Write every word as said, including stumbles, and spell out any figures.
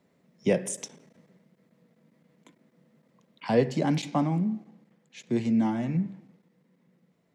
Jetzt. Halt die Anspannung, spür hinein.